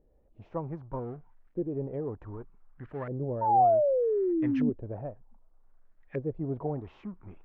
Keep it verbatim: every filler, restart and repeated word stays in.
He strung his bow, fitted an arrow to it before I knew where I was, and drew it to the head, as if he was going to shoot me.